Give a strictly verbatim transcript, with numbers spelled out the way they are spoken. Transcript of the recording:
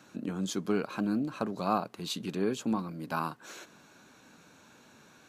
연습을 하는 하루가 되시기를 소망합니다.